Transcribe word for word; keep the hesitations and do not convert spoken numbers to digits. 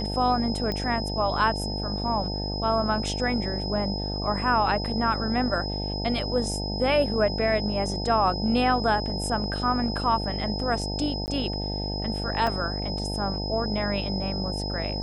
had fallen into a trance while absent from home, while among strangers, when or how I could not remember, and it was they who had buried me as a dog, nailed up in some common coffin and thrust deep, deep, and forever into some ordinary and nameless grave.